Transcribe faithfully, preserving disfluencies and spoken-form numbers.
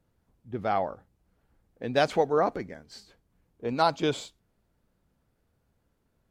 devour. And that's what we're up against. And not just